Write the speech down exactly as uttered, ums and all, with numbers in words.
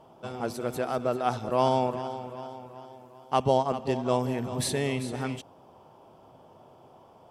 حضرت ابوالاحرار ابا عبدالله الحسین و همچنین